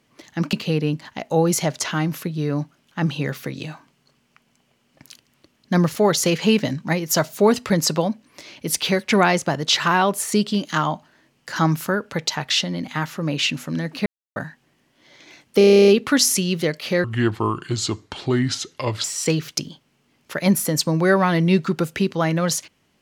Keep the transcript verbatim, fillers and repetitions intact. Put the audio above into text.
I'm communicating. I always have time for you. I'm here for you. Number four, safe haven, right? It's our fourth principle. It's characterized by the child seeking out comfort, protection, and affirmation from their caregiver. They perceive their caregiver as a place of safety. For instance, when we're around a new group of people, I notice